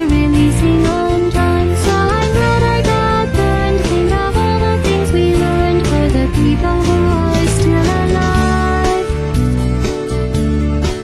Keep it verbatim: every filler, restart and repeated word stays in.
releasing on time. So I'm glad I got burned. Think of all the things we learned for the people who are still alive.